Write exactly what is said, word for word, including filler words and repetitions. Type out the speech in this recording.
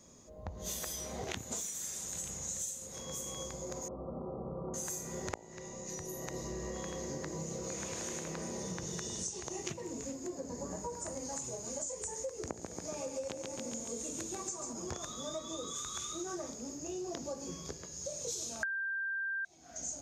Non è nemmeno un po' di